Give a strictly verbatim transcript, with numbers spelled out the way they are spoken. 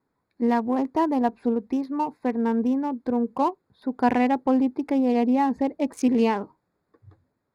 La vuelta del absolutismo fernandino truncó su carrera política y llegaría a ser exiliado.